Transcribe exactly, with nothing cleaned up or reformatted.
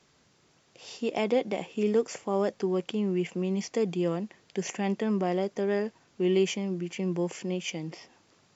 he added that he looks forward to working with Minister Dione to strengthen bilateral relations between both nations.